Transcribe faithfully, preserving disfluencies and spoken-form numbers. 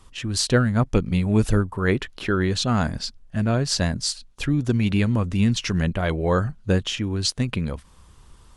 She was staring up at me with her great, curious eyes, and I sensed, through the medium of the instrument I wore, that she was thinking of